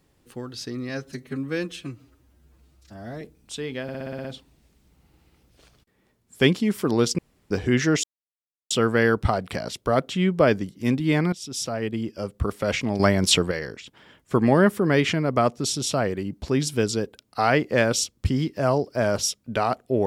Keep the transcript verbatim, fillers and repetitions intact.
Forward to seeing you at the convention. All right. See you guys. Thank you for listening to the Hoosier Surveyor Podcast, brought to you by the Indiana Society of Professional Land Surveyors. For more information about the society, please visit I S P L S dot org.